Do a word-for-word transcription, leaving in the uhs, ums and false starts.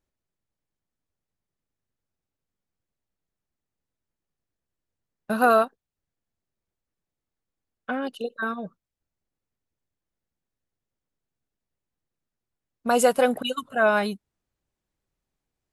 Aham. Ah, que legal. Mas é tranquilo pra ir.